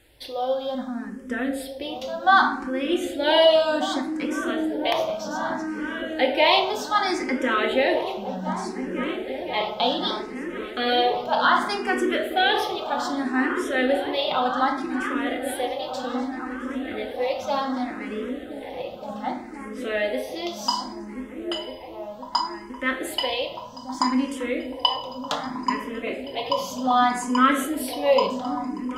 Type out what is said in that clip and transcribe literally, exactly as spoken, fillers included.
Slowly and hard. Don't speed them up, please. Slow shift exercise is the best exercise. Again, this one is adagio, which means at eighty. Um, but I think that's a bit fast when you're pressing your home. So with me, I would like you to try it at seventy-two. And then for exam, get it ready. Okay. So this is about the speed. seventy-two. Make your slides nice and smooth.